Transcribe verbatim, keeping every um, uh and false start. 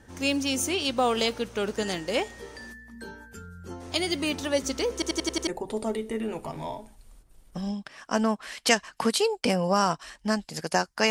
Cream cheese ഈ ബൗളിലേക്ക് ഇട്ട് കൊടുക്കുന്നുണ്ട്. ഇനി ഇത് ബീറ്റർ വെച്ചിട്ട്あの、じゃあ個人店はなんていうんですか、雑貨